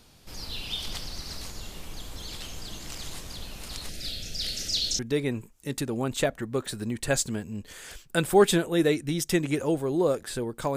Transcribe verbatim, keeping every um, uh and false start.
We're digging into the one chapter books of the New Testament, and unfortunately they these tend to get overlooked, so we're calling